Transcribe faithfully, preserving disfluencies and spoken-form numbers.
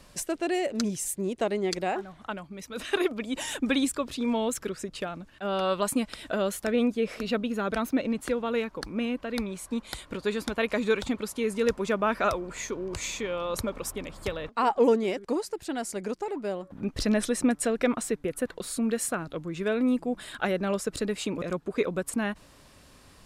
Jste tady místní, tady někde? Ano, ano, my jsme tady blí, blízko přímo z Krusičan. Vlastně stavění těch žabích zábran jsme iniciovali jako my, tady místní, protože jsme tady každoročně prostě jezdili po žabách a už, už jsme prostě nechtěli. A loni? Koho jste přenesli? Kdo tady byl? Přenesli jsme celkem asi pět set osmdesát obojživelníků a jednalo se především o ropuchy obecné.